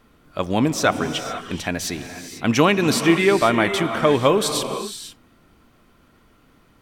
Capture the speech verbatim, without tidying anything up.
of women's suffrage in Tennessee. I'm joined in the studio by my two co-hosts,